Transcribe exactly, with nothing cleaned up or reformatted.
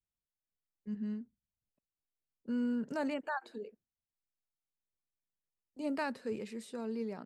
嗯哼，嗯，那练大腿，练大腿也是需要力量。